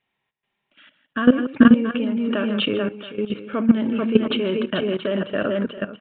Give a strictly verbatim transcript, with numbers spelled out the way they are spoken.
Alex Manoogian's statue is prominently featured at the centre of the